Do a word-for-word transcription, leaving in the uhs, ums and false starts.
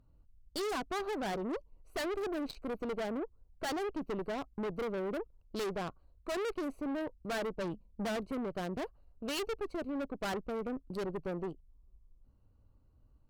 ఈ అపోహ వారిని సంఘ బహిష్కృతులుగాను, కళంకితులుగా ముద్రవేయడం లేదా కొన్ని కేసుల్లో వారిపై దౌర్జన్యకాండ, వేధిపు చర్యలకు పాల్పడడం జరుగుతోంది.